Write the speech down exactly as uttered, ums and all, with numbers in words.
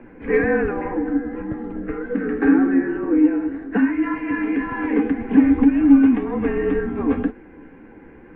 Cielo, aleluya. Ay, ay, ay, ay, recuerdo el momento.